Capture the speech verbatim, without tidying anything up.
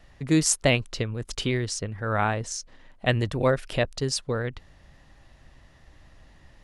The goose thanked him with tears in her eyes, and the dwarf kept his word.